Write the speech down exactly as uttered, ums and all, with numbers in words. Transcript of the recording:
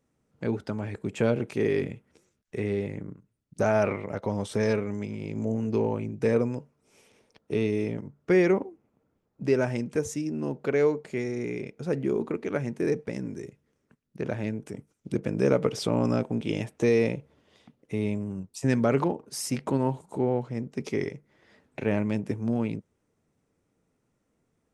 Me gusta más escuchar que eh, dar a conocer mi mundo interno. Eh, pero de la gente así no creo que, o sea, yo creo que la gente depende de la gente, depende de la persona con quien esté. Em, sin embargo, sí conozco gente que realmente es muy...